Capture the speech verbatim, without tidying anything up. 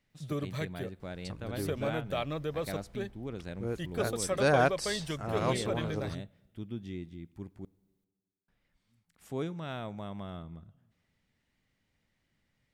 Durbhagya. Mais de quarenta vai usar, né? Aquelas pinturas eram flores, né? Tudo de, de purpurina. Foi uma, uma, uma, uma